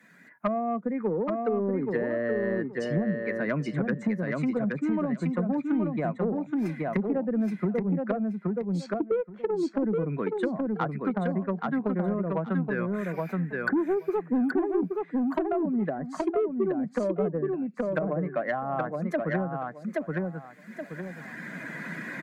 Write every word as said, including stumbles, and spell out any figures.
어 그리고 어, 또 그리고 이제, 이제 지현님께서 영지 저 며칠에서 영지 저 며칠에서 근처 호수 얘기하고 데키라 들으면서 돌다 보니까 돌다 보니까 이백 킬로미터를 걸은 거 있죠? 아직도 다리가 후들거려요라고 하셨는데요. 하셨는데요. 그 호수가 굉장히 컸나 봅니다. 십일 킬로미터가 된다고 하니까 야 진짜 고생하셨어. 진짜 고생하셨어. 진짜 고생하셨어.